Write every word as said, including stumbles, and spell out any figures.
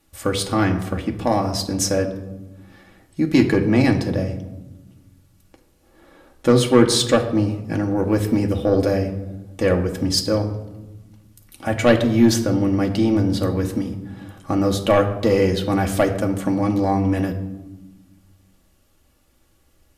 First time, for he paused and said, "You be a good man today." Those words struck me and were with me the whole day. They are with me still. I try to use them when my demons are with me, on those dark days when I fight them from one long minute.